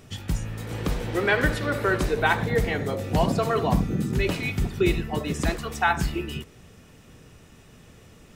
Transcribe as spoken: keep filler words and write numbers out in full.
Remember to refer to the back of your handbook all summer long to make sure you completed all the essential tasks you need